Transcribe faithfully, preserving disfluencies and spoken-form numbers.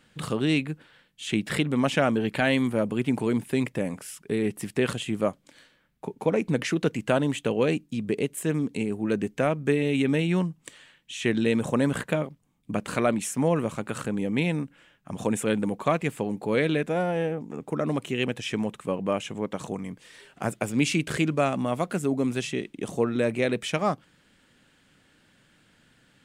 חריג, שהתחיל במה שהאמריקאים והבריטים קוראים think tanks, צוותי חשיבה. כל ההתנגשות הטיטנים שאתה רואה, היא בעצם הולדתה בימי עיון של מכוני מחקר. בהתחלה משמאל ואחר כך מימין, המכון ישראל לדמוקרטיה, פורום קהלת, כולנו מכירים את השמות כבר בשבועות האחרונים. אז, אז מי שהתחיל במאבק הזה הוא גם זה שיכול להגיע לפשרה.